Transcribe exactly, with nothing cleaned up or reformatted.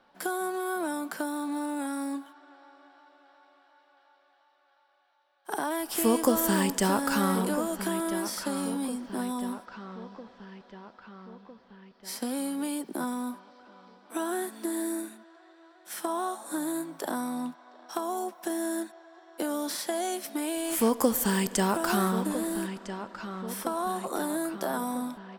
Come around, come around. Vocalfy dot com. Save me now. Running, falling down, hoping you'll save me. Vocalfy dot com. Falling down,